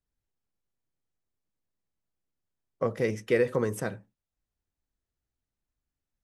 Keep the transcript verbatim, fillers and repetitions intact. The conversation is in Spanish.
Ok, ¿quieres comenzar?